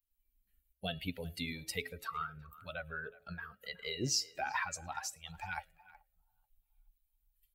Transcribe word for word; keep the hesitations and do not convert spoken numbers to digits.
when people do take the time, whatever amount it is, that has a lasting impact.